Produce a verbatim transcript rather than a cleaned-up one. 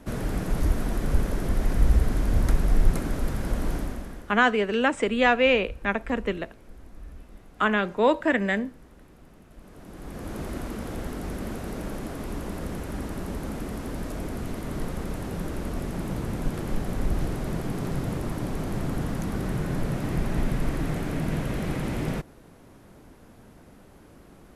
ஆனால் அது எதெல்லாம் சரியாகவே நடக்கிறதில்ல. ஆனால் கோகர்ணன்